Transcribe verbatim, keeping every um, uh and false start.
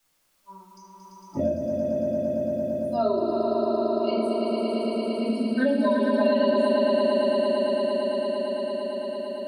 So it's, it's, it's critical because